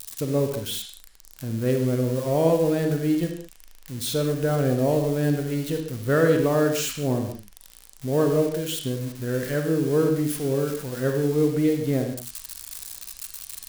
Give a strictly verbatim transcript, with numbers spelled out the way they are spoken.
the locusts. And they went over all the land of Egypt and settled down in all the land of Egypt, a very large swarm, more locusts than there ever were before or ever will be again.